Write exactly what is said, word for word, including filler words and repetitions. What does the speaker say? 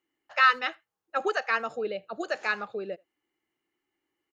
การไหมเอาผู้จัดการมาคุยเลยเอาผู้จัดการมาคุยเลย